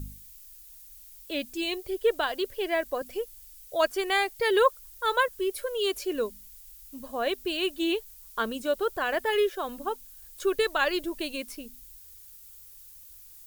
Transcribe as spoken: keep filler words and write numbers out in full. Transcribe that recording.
ATM থেকে বাড়ি ফেরার পথে অচেনা একটা লোক আমার পিছু নিয়েছিল। ভয় পেয়ে গিয়ে আমি যত তাড়াতাড়ি সম্ভব ছুটে বাড়ি ঢুকে গেছি।